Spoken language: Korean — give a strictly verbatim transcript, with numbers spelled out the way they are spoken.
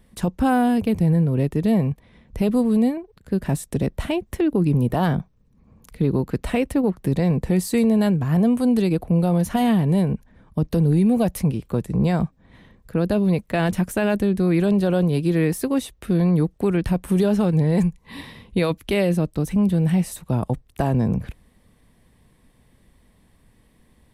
접하게 되는 노래들은 대부분은 그 가수들의 타이틀곡입니다. 그리고 그 타이틀곡들은 될 수 있는 한 많은 분들에게 공감을 사야 하는 어떤 의무 같은 게 있거든요. 그러다 보니까 작사가들도 이런저런 얘기를 쓰고 싶은 욕구를 다 부려서는 이 업계에서 또 생존할 수가 없다는 그런